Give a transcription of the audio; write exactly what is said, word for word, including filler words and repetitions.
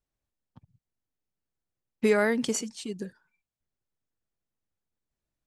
Pior em que sentido?